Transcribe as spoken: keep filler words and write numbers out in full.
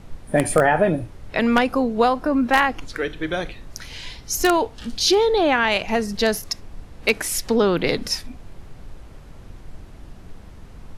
Thanks for having me. And Michael, welcome back. It's great to be back. So, Gen A I has just exploded.